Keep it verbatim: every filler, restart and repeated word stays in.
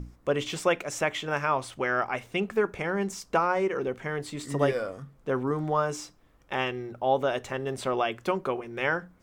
but it's just like a section of the house where I think their parents died or their parents used to like yeah. their room was, and all the attendants are like, don't go in there.